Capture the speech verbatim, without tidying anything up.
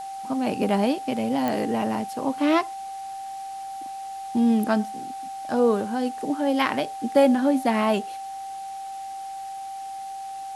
Không phải cái đấy, cái đấy là là là chỗ khác. Ừm, còn ừ, hơi cũng hơi lạ đấy, tên nó hơi dài.